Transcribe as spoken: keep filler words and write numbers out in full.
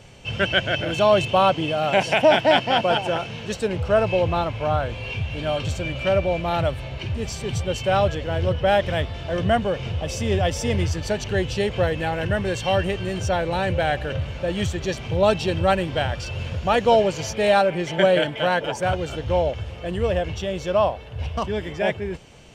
It was always Bobby to us. But uh, just an incredible amount of pride. You know, just an incredible amount of, it's it's nostalgic. And I look back and I, I remember, I see I see him, he's in such great shape right now. And I remember this hard-hitting inside linebacker that used to just bludgeon running backs. My goal was to stay out of his way in practice. That was the goal. And you really haven't changed at all. You look exactly the same.